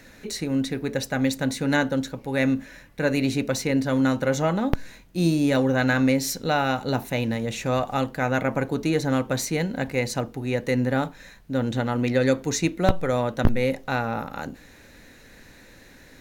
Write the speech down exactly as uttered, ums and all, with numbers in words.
Si un circuit està més tensionat, doncs que puguem redirigir pacients a una altra zona i a ordenar més la, la feina. I això el que ha de repercutir és en el pacient, a que se'l pugui atendre doncs, en el millor lloc possible, però també a...